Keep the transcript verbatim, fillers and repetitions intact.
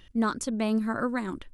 not to bang her around.